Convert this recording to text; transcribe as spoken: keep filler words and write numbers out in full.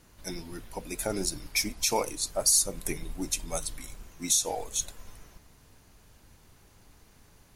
and republicanism treat choice as something which must be resourced.